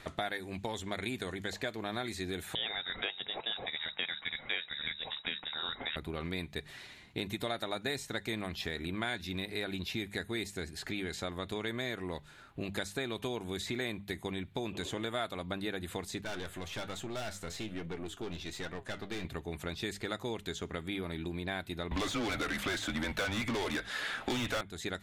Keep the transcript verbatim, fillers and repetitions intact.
Appare un po' smarrito, ho ripescato un'analisi del fondo, naturalmente, è intitolata La destra che non c'è. L'immagine è all'incirca questa, scrive Salvatore Merlo: un castello torvo e silente con il ponte sollevato, la bandiera di Forza Italia afflosciata sull'asta, Silvio Berlusconi ci si è arroccato dentro con Francesca e la corte, sopravvivono illuminati dal blasone, dal riflesso di vent'anni di gloria, ogni tanto si racconta